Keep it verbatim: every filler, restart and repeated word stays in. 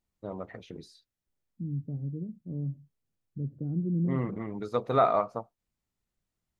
لا ما لحقش لسه. مم، صح كده اه. بس كان عنده نيمار امم برضه. أمم، بالظبط، لا اه صح.